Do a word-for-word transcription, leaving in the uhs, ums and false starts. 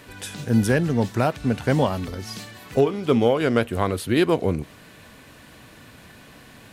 Eine Sendung auf Platt mit Remo Andres. Und de Morgen mit Johannes Weber und